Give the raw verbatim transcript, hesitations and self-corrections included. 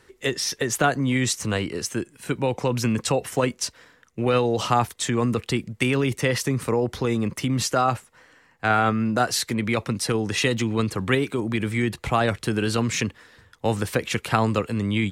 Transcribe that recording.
It's it's that news tonight. It's that football clubs in the top flight will have to undertake daily testing for all playing and team staff. Um, that's going to be up until the scheduled winter break. It will be reviewed prior to the resumption of the fixture calendar in the new